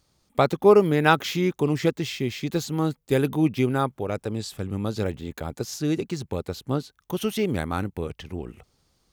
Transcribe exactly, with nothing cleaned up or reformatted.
پتہٕ کوٚر میناکشی کنۄہ شیتھ تہٕ شیٖشیٖتھ تھس منٛز تیلگو جیٖونا پوراتمس فلمہِ منٛز رجنی کانتَس سۭتۍ أکِس بٲتس منٛز خصوٗصی مہمان پٲٹھۍ رول۔